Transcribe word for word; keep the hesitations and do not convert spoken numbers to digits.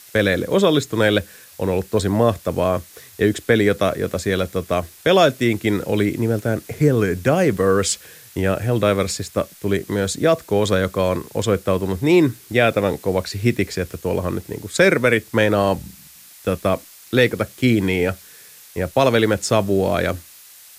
peleille osallistuneille on ollut tosi mahtavaa. Ja yksi peli, jota, jota siellä tota, pelailtiinkin, oli nimeltään Helldivers. Ja Helldiversista tuli myös jatko-osa, joka on osoittautunut niin jäätävän kovaksi hitiksi, että tuollahan nyt niinku serverit meinaa tota, leikata kiinni ja, ja palvelimet savuaa ja